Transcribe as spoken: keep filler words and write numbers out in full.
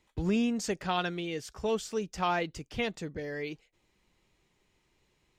Bleen's economy is closely tied to Canterbury.